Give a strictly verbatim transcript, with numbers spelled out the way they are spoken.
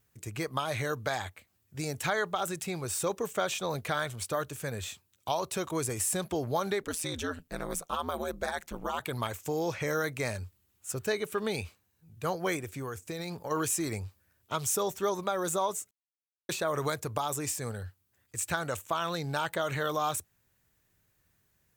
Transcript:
to get my hair back. The entire Bosley team was so professional and kind from start to finish. All it took was a simple one-day procedure, and I was on my way back to rocking my full hair again. So take it from me. Don't wait if you are thinning or receding. I'm so thrilled with my results, I wish I would have went to Bosley sooner. It's time to finally knock out hair loss.